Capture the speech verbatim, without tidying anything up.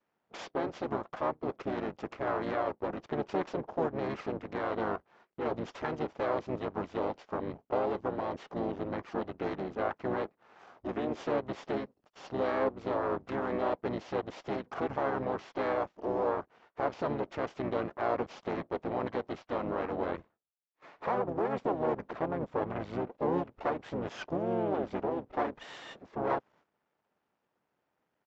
expensive or complicated to carry out, but it's going to take some coordination to gather, you know, these tens of thousands of results from all of Vermont schools and make sure the data is accurate. Levin said the state labs are gearing up, and he said the state could hire more staff or have some of the testing done out of state, but they want to get this done right away. Howard, where's the load coming from? Is it old pipes in the school? Is it old pipes throughout